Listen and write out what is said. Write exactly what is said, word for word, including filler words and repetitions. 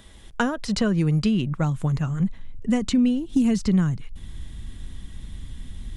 I ought to tell you indeed, Ralph went on, that to me he has denied it.